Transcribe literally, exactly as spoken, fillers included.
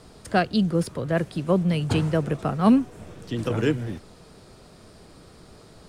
i Gospodarki Wodnej. Dzień dobry panom. Dzień dobry.